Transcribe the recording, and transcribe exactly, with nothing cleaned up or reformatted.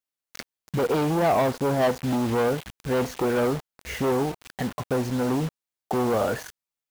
The area also has beaver, red squirrel, shrew and occasionally cougars.